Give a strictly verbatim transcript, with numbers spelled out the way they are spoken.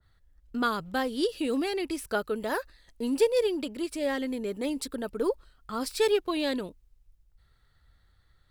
మా అబ్బాయి హ్యుమానిటీస్ కాకుండా ఇంజనీరింగ్ డిగ్రీ చేయాలని నిర్ణయించుకున్నప్పుడు ఆశ్చర్యపోయాను.